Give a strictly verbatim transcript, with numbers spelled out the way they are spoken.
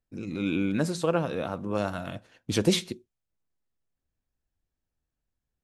ال- الناس الصغيره هت- مش هتشتم.